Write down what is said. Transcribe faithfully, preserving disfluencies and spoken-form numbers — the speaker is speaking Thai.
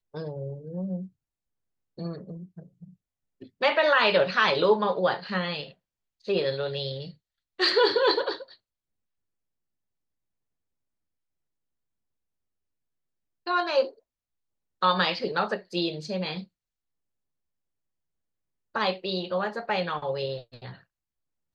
อืมอืมอืมไม่เป็นไรเดี๋ยวถ่ายรูปมาอวดให้สี่ฤดูนี้ก็ในอ๋อหมายถึงนอกจากจีนใช่ไหมปลายปีก็ว่าจะไปนอร์เวย์อะ